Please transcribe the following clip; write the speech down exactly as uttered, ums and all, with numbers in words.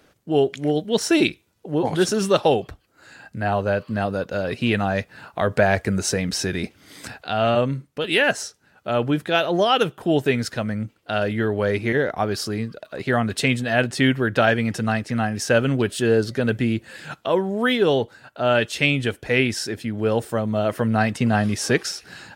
we'll we'll we'll see. We'll, awesome. This is the hope. Now that now that uh, he and I are back in the same city, um, but yes, uh, we've got a lot of cool things coming uh, your way here. Obviously, uh, here on the Change in Attitude, we're diving into nineteen ninety-seven, which is going to be a real uh, change of pace, if you will, from uh, from nineteen ninety-six.